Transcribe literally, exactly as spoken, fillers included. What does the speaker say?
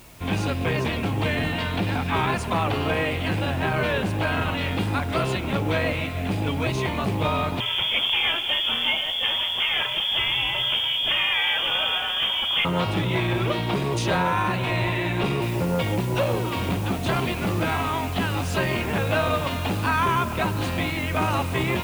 Disappearing the wind, her eyes far away, and the hair is burning, are crossing the way, the way she must walk. What to you, trying, I'm jumping around and I'm saying hello. I've got the speed, but I feel